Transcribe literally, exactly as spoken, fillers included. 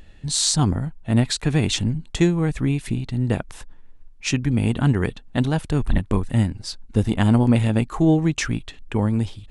In summer, an excavation, two or three feet in depth, should be made under it and left open at both ends, that the animal may have a cool retreat during the heat.